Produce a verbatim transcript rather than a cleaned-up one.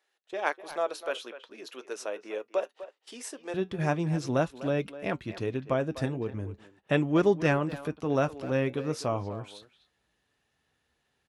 Jack was not especially pleased with this idea, but he submitted to having his left leg amputated by the Tin Woodman, and whittled down to fit the left leg of the Sawhorse.